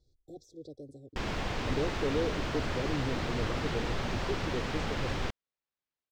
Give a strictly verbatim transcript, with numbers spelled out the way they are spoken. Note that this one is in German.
Absoluter Gänsehaut. An der Stelle ist jetzt gerade hier eine Sache, wenn ich die Christi, der Christopher